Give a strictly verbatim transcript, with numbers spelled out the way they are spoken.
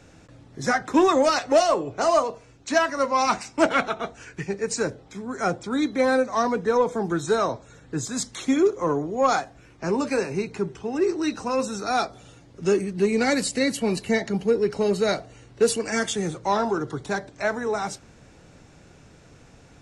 Is that cool or what? Whoa, hello, Jack in the Box. It's a, th a three-banded armadillo from Brazil. Is this cute or what? And look at it, he completely closes up. The, the United States ones can't completely close up. This one actually has armor to protect every last